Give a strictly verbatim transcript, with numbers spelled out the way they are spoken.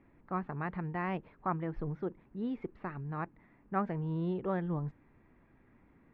ก็สามารถทำได้ความเร็วสูงสุดยี่สิบสามน็อตนอกจากนี้เรือหลวง